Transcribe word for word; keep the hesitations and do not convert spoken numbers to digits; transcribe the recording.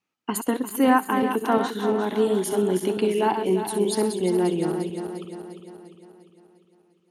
Aztertzea ariketa osasungarria izan daitekeela entzun zen plenarioan.